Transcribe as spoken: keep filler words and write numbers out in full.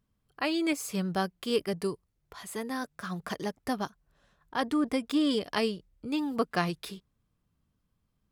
ꯑꯩꯅ ꯁꯦꯝꯕ ꯀꯦꯛ ꯑꯗꯨ ꯐꯖꯅ ꯀꯥꯝꯈꯠꯂꯛꯇꯕ ꯑꯗꯨꯗꯒꯤ ꯑꯩ ꯅꯤꯡꯕ ꯀꯥꯏꯈꯤ ꯫